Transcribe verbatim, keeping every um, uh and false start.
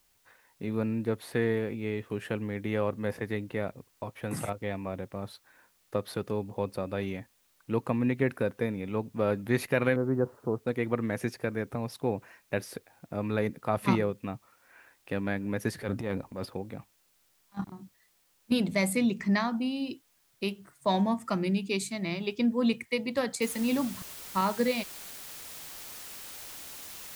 Even जब से ये सोशल मीडिया और मैसेजिंग के ऑप्शंस आ गए हमारे पास, तब से तो बहुत ज़्यादा ही है। लोग कम्युनिकेट करते नहीं है, लोग विश करने में भी जब सोचते हैं कि एक बार मैसेज कर देता हूँ उसको, दैट्स मतलब काफ़ी है हाँ उतना, क्या मैं मैसेज कर दिया बस हो गया। हाँ। नहीं, वैसे लिखना भी एक फॉर्म ऑफ कम्युनिकेशन है, लेकिन वो लिखते भी तो अच्छे से नहीं, लोग भाग रहे हैं।